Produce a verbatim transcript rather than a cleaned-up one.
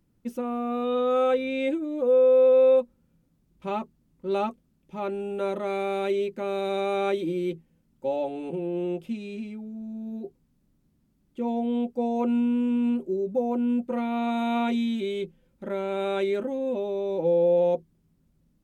สายพักลักพันรายกายกองคิวจงกลอุบลปลายรายรอบ